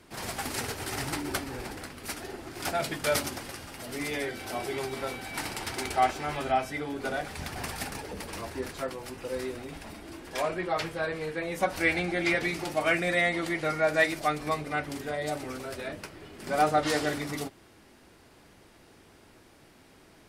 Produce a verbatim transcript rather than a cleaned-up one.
Picture अभी ये काफी कबूतर काशना मद्रासी कबूतर है, काफी अच्छा कबूतर है ये भी। और भी काफी सारे मिलते हैं। ये सब ट्रेनिंग के लिए अभी इनको पकड़ नहीं रहे हैं क्योंकि डर रहता है कि पंख वंख ना टूट जाए या मुड़ ना जाए। जरा सा भी अगर किसी को